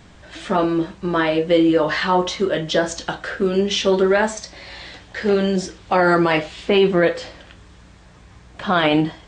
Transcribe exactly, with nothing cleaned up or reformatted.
from my video, how to adjust a Kuhn shoulder rest. Kuhn's are my favorite kind.